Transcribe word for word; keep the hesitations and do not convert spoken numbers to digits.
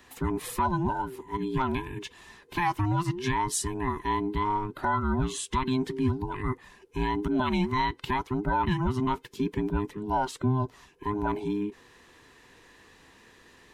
Fell, fell in love at a young age. Catherine was a jazz singer, and uh, Carter was studying to be a lawyer. And the money that Catherine brought in was enough to keep him going through law school. And when he